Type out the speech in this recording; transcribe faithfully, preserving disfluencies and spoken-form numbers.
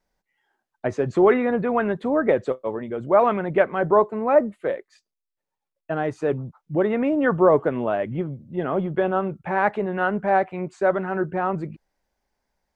I said, so what are you going to do when the tour gets over? And he goes, well, I'm going to get my broken leg fixed. And I said, what do you mean your broken leg? You've, you know, you've been unpacking and unpacking seven hundred pounds of